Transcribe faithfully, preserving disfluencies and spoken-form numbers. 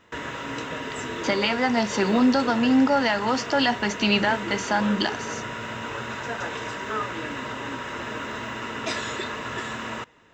Celebran el segundo domingo de agosto la festividad de San Blas.